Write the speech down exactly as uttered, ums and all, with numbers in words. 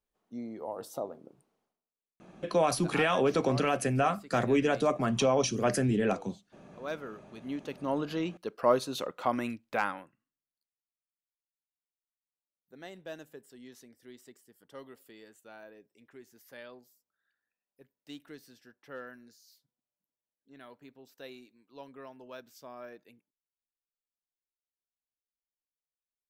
you are selling them. Eko azukrea hobeto kontrolatzen da karbohidratuak mantsoago xurgatzen direlako. However, with new technology, the prices are coming down. The main benefits of using three sixty photography is that it increases sales, it decreases returns, you know, people stay longer on the website.